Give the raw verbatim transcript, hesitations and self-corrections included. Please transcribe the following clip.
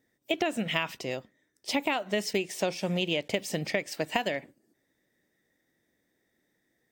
It doesn't have to. Check out this week's social media tips and tricks with Heather.